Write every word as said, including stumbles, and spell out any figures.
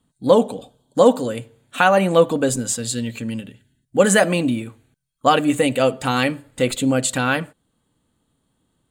Local. Locally, highlighting local businesses in your community. What does that mean to you? A lot of you think, oh, time takes too much time.